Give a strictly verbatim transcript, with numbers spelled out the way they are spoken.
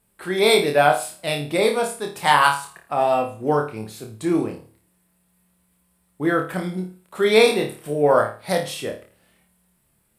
created us and gave us the task of working, subduing. We are com- created for headship.